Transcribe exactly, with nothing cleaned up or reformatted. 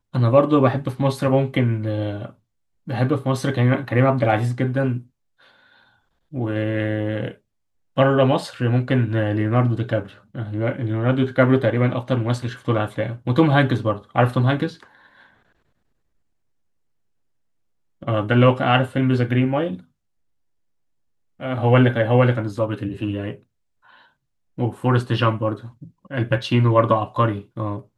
انا برضو بحب في مصر ممكن آه، بحب في مصر كريم كريم عبد العزيز جدا. وبره مصر ممكن آه، ليوناردو دي كابريو. يعني ليوناردو دي كابريو تقريبا اكتر ممثل شفته له افلام، وتوم هانكس برضو. عارف توم هانكس؟ آه، ده اللي هو كان عارف فيلم ذا جرين مايل. آه، هو اللي كان هو اللي كان الضابط اللي فيه يعني. وفورست جامب برضو. الباتشينو برضو عبقري اه.